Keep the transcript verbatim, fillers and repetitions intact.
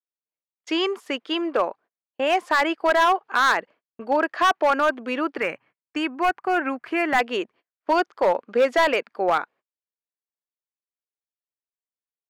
ᱪᱤᱱ ᱥᱤᱠᱤᱢ ᱫᱚ ᱦᱮᱸ ᱥᱟᱹᱨᱤ ᱠᱚᱨᱟᱣ ᱟᱨ ᱜᱳᱨᱠᱷᱟ ᱯᱚᱱᱚᱛ ᱵᱤᱨᱩᱫᱽ ᱨᱮ ᱛᱤᱵᱵᱚᱛ ᱠᱚ ᱨᱩᱠᱷᱤᱭᱟᱹ ᱞᱟᱹᱜᱤᱫ ᱯᱷᱟᱹᱫ ᱠᱚ ᱵᱷᱮᱡᱟ ᱞᱮᱫ ᱠᱚᱣᱟ ᱾